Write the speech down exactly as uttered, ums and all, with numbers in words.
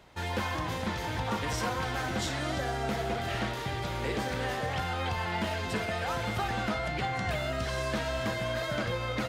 It's all about you, love. Isn't that right? Turn it on for